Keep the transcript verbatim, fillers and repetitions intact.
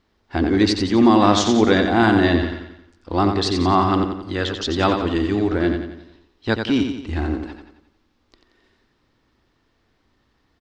Hän ylisti Jumalaa suureen ääneen, lankesi maahan Jeesuksen jalkojen juureen ja kiitti häntä.